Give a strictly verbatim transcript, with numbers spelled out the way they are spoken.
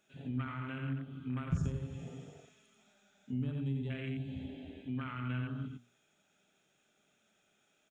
maanan marché menn njaay maanan